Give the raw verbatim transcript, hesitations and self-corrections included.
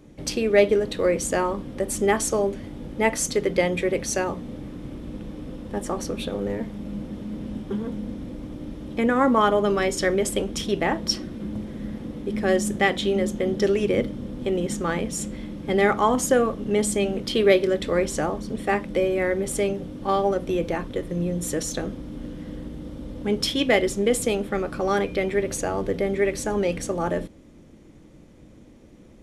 T regulatory cell that's nestled next to the dendritic cell. That's also shown there. Mm-hmm. In our model, the mice are missing T B E T because that gene has been deleted in these mice, and they're also missing T regulatory cells. In fact, they are missing all of the adaptive immune system. When T B E T is missing from a colonic dendritic cell, the dendritic cell makes a lot of